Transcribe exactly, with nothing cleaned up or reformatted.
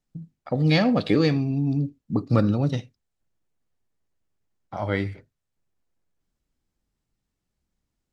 Ổng ngáo mà kiểu em bực mình luôn á chị. Ôi